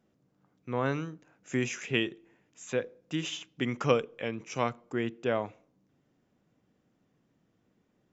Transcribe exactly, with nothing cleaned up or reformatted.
Nonya Fish Head Saltish Beancurd and Char Kway Teow